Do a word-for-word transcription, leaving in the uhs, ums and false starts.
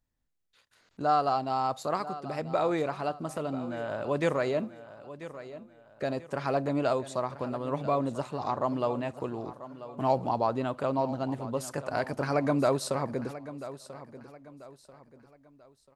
لا لا، انا بصراحه كنت بحب قوي رحلات مثلا آه، وادي الريان. كانت رحلات جميله قوي بصراحه. كنا بنروح بقى ونتزحلق على الرمله وناكل و... ونقعد مع بعضينا وكده ونقعد نغني في الباص. كانت كانت رحلات جامده قوي الصراحه بجد.